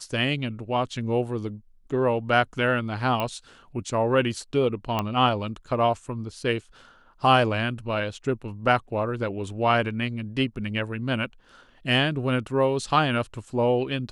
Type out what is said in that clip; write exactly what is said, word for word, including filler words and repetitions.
staying and watching over the girl back there in the house, which already stood upon an island, cut off from the safe highland by a strip of backwater that was widening and deepening every minute, and when it rose high enough to flow into